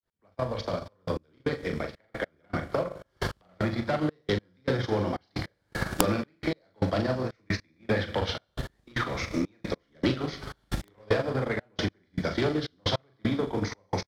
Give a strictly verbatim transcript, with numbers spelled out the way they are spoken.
desplazado hasta la torre donde vive, en Vallecárcel, el gran actor, para felicitarle en el día de su onomástica. Don Enrique, acompañado de su distinguida esposa, hijos, nietos y amigos, y rodeado de regalos y felicitaciones, nos ha recibido con su acostumbrado